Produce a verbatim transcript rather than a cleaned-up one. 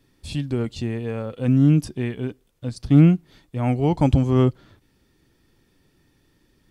field qui est euh, un int et a string. Et en gros, quand on veut